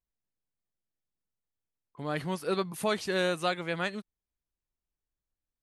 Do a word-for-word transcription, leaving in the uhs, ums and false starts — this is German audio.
Guck mal, ich muss, also bevor ich äh, sage, wer mein